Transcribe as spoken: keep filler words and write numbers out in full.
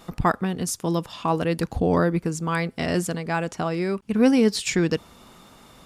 apartment is full of holiday decor, because mine is, and I gotta tell you, it really is true that